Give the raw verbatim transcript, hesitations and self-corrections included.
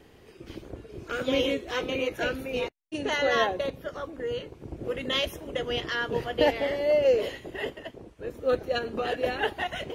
I mean it, I mean it, I mean it. Tell them to upgrade with the nice food that we have over there. Hey, let's go to Cambodia.